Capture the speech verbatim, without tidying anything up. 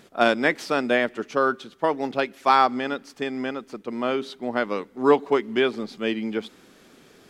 uh, next Sunday after church. It's probably going to take five minutes, ten minutes at the most. We're going to have a real quick business meeting, just